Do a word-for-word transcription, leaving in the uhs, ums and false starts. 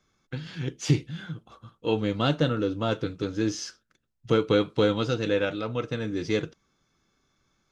Sí, o me matan o los mato, entonces po- po- podemos acelerar la muerte en el desierto.